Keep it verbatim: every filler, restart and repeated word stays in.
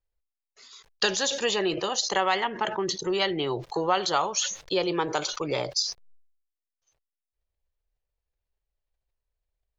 Tots dos progenitors treballen per construir el niu, covar els ous i alimentar els pollets.